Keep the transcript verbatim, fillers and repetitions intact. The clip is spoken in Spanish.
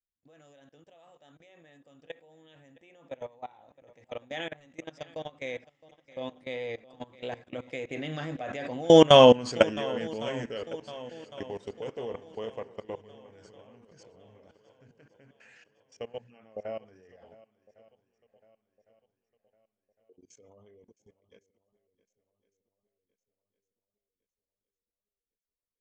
Bueno, durante un trabajo también me encontré con un argentino, pero wow, pero que colombianos y argentinos son como que, como que, como que las- los que tienen más empatía con uno, uno se la lleva bien con ellos y tal. Y por supuesto, bueno, no puede faltar los mismos venezolanos que somos, somos una novedad donde llegamos. Y somos divertidos.